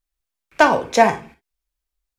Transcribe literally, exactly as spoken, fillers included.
到站